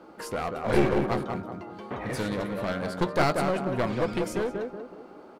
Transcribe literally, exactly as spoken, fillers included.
Pixel ab. Also drauf achten. Wenn es dir noch nicht aufgefallen ist. Guck, da zum Beispiel, wir haben nur Pixel.